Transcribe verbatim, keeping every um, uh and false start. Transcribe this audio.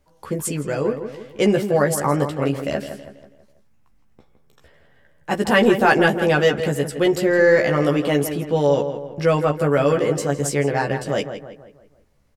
Quincy wrote in the forest on the twenty-fifth. At the time, he thought nothing of it because it's winter, and on the weekends, people drove up the road into like the Sierra Nevada to like